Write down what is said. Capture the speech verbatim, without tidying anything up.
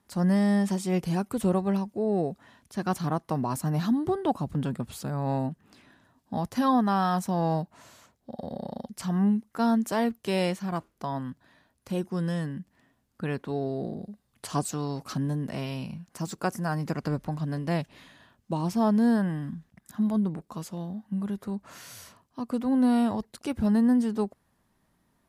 저는 사실 대학교 졸업을 하고 제가 자랐던 마산에 한 번도 가본 적이 없어요. 어, 태어나서 어, 잠깐 짧게 살았던 대구는 그래도 자주 갔는데, 자주까지는 아니더라도 몇 번 갔는데 마산은 한 번도 못 가서, 안 그래도 아, 그 동네 어떻게 변했는지도